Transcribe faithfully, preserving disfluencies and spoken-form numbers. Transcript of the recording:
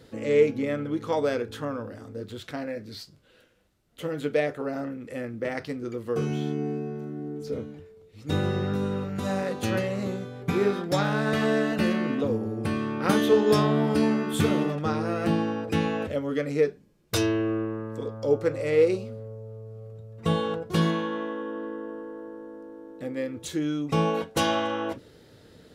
A again, we call that a turnaround. That just kind of just turns it back around and back into the verse. So, that train is winding low. I'm so lonesome. I, and we're going to hit the open A. And then two.